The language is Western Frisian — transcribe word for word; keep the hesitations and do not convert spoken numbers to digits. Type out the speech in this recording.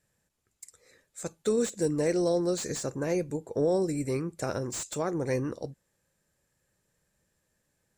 Foar tûzenen Nederlanners is dat nije boek oanlieding ta in stoarmrinnen op.